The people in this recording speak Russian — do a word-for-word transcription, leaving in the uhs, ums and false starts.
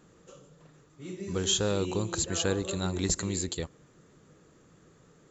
большая гонка смешарики на английском языке